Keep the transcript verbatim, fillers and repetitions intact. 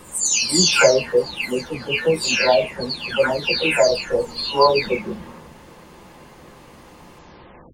These characters make different interactions with the multiple characters throughout the game.